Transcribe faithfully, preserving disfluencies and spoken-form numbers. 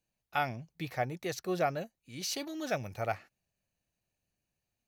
आं बिखानि टेस्टखौ जानो इसेबो मोजां मोनथारा।